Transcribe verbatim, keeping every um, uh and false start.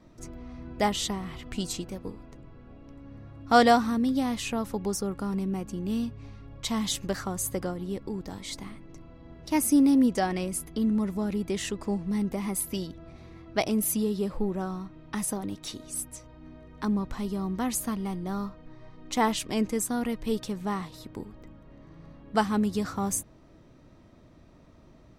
در شهر پیچیده بود. حالا همه اشراف و بزرگان مدینه چشم به خواستگاری او داشتند. کسی نمی‌دانست این مروارید شکوهمند هستی و انسیه هورا از آن کیست. اما پیامبر صلی الله چشم انتظار پیک وحی بود و همه خواست